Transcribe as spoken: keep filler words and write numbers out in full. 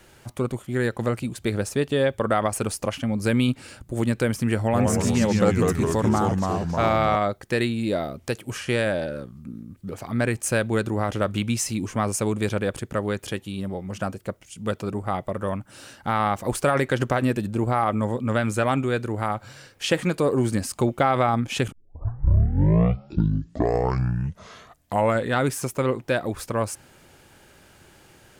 V tuhle tu chvíli jako velký úspěch ve světě, prodává se do strašně moc zemí. Původně to je, myslím, že holandský nebo belgický formát, formát, který teď už je byl v Americe, bude druhá řada. B B C už má za sebou dvě řady a připravuje třetí, nebo možná teďka bude to druhá, pardon. A v Austrálii každopádně je teď druhá, v Novém Zélandu je druhá. Všechno to různě zkoukávám, všechno. Ale já bych se zastavil u té australské.